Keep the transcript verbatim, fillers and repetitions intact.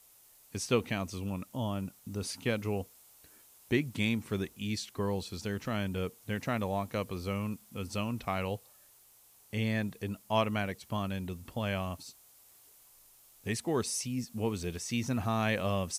it still counts as one on the schedule. Big game for the East girls as they're trying to they're trying to lock up a zone a zone title and an automatic spot into the playoffs. They score a season, what was it, a season high of